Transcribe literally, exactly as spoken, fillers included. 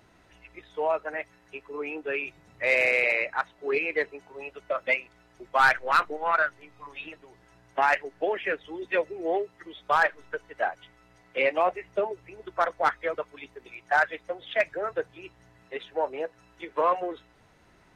Viçosa, né? Incluindo aí é, as Coelhas, incluindo também o bairro Amoras, incluindo o bairro Bom Jesus e alguns outros bairros da cidade. É, nós estamos indo para o quartel da Polícia Militar, já estamos chegando aqui neste momento e vamos